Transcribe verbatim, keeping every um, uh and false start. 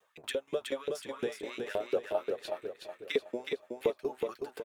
જન્મ દિવસ મને યાદ આવે છે કે હું વધુ વધુ